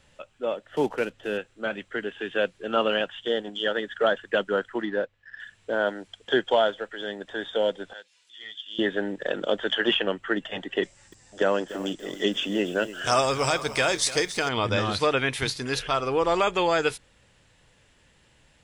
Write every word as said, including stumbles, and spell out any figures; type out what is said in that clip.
uh, full credit to Matty Priddis, who's had another outstanding year. I think it's great for W A footy that um, two players representing the two sides have had huge years, and, and it's a tradition I'm pretty keen to keep going from each year, you know. I hope it goes, keeps going like that. There's a lot of interest in this part of the world. I love the way the